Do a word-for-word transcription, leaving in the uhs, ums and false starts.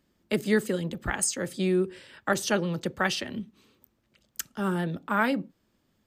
if you're feeling depressed or if you are struggling with depression. Um, I